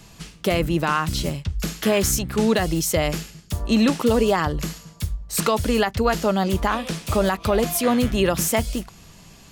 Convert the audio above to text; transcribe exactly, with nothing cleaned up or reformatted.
che è vivace, che è sicura di sé. Il look L'Oréal. Scopri la tua tonalità con la collezione di rossetti